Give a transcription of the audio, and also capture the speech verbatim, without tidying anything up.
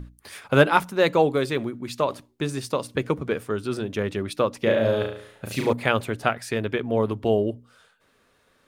And then after their goal goes in, we, we start to, business starts to pick up a bit for us, doesn't it, J J? We start to get a, a few more counter attacks in, a bit more of the ball.